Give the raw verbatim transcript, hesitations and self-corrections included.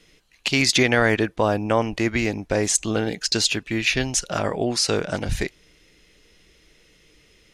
Keys generated by non-Debian-based Linux distributions are also unaffected.